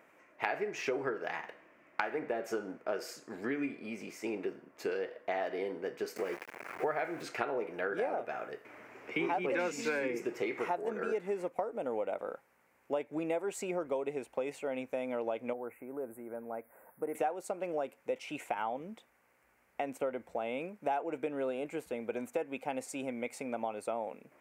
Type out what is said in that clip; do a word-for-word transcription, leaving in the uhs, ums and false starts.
have him show her that. I think that's a, a really easy scene to, to add in that just like, or have him just kind of like nerd yeah. out about it. He, he like, does say, the tape recorder. Have them be at his apartment or whatever. Like, we never see her go to his place or anything, or like know where she lives even. Like, but if that was something like that she found and started playing, that would have been really interesting. But instead, we kind of see him mixing them on his own.